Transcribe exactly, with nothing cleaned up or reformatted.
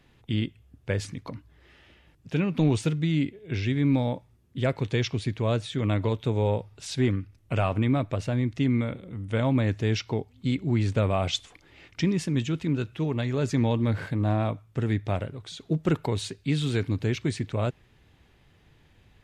i pesnikom. Trenutno u Srbiji živimo jako tešku situaciju na gotovo svim ravnima, pa samim tim veoma je teško i u izdavaštvu. Čini se međutim da tu nailazimo odmah na prvi paradoks. Uprkos izuzetno teškoj situaciji,